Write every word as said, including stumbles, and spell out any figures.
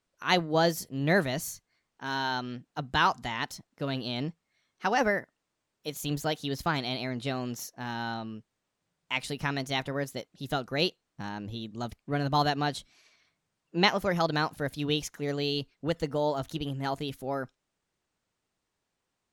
I was nervous um, about that going in. However, it seems like he was fine, and Aaron Jones um, actually commented afterwards that he felt great. Um, he loved running the ball that much. Matt LaFleur held him out for a few weeks, clearly with the goal of keeping him healthy for